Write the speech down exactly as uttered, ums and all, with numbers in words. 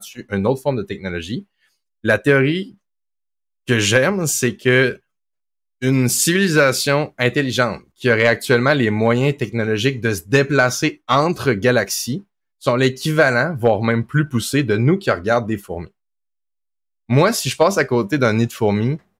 dessus une autre forme de technologie. La théorie que j'aime, c'est que une civilisation intelligente qui aurait actuellement les moyens technologiques de se déplacer entre galaxies sont l'équivalent, voire même plus poussé, de nous qui regardent des fourmis. Moi, si je passe à côté d'un nid de fourmis,